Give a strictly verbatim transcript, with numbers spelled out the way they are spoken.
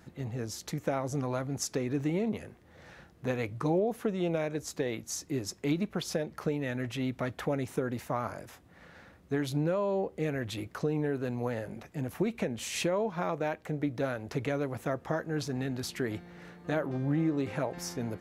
in his two thousand eleven State of the Union that a goal for the United States is eighty percent clean energy by twenty thirty-five. There's no energy cleaner than wind, and if we can show how that can be done together with our partners in industry, that really helps in the